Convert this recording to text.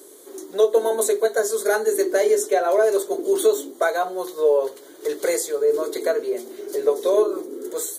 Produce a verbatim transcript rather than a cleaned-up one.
no tomamos en cuenta esos grandes detalles que a la hora de los concursos pagamos lo, el precio de no checar bien. El doctor, pues